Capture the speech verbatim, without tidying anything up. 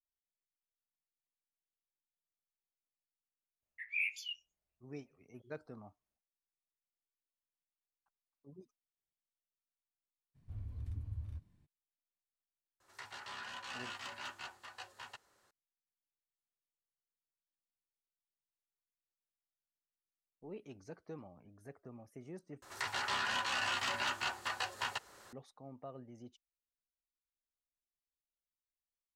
Oui, oui, exactement. Oui. Oui. Oui, exactement, exactement. C'est juste il f lorsqu'on parle des études